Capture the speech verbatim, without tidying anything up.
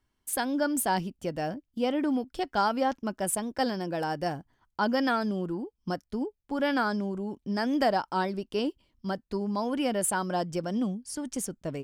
ಸಂಗಮ್ ಸಾಹಿತ್ಯದ ಎರಡು ಮುಖ್ಯ ಕಾವ್ಯಾತ್ಮಕ ಸಂಕಲನಗಳಾದ ಅಗನಾನೂರು ಮತ್ತು ಪುರನಾನೂರು ನಂದರ ಆಳ್ವಿಕೆ ಮತ್ತು ಮೌರ್ಯರ ಸಾಮ್ರಾಜ್ಯವನ್ನು ಸೂಚಿಸುತ್ತವೆ.